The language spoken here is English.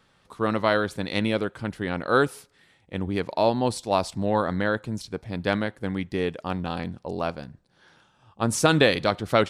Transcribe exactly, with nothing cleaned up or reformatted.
coronavirus than any other country on earth, and we have almost lost more Americans to the pandemic than we did on nine eleven. On Sunday, Doctor Fauci